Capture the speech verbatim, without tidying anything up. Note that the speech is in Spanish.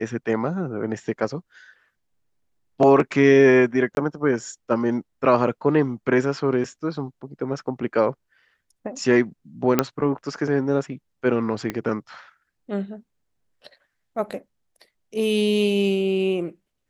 ese tema, en este caso, porque directamente pues también trabajar con empresas sobre esto es un poquito más complicado. Sí. Sí hay buenos productos que se venden así, pero no sé qué tanto. Ujú. Ok. Y